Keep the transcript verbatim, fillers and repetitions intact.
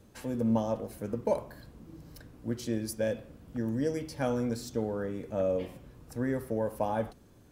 the model for the book, which is that you're really telling the story of three or four or five